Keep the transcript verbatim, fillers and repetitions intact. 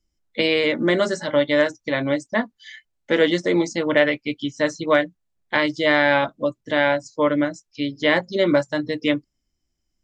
eh, menos desarrolladas que la nuestra, pero yo estoy muy segura de que quizás igual haya otras formas que ya tienen bastante tiempo